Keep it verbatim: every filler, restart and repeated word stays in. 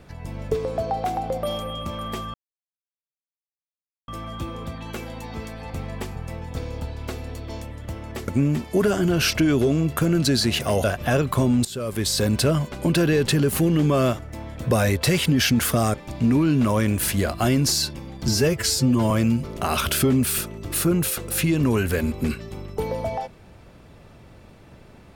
Oder einer Störung können Sie sich auch bei Aircom Service Center unter der Telefonnummer bei technischen Fragen null neun vier eins sechs neun acht fünf fünf vier null wenden.